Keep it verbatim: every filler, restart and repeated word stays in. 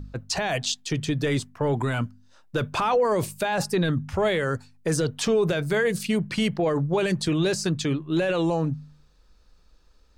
attached to today's program. The power of fasting and prayer is a tool that very few people are willing to listen to, let alone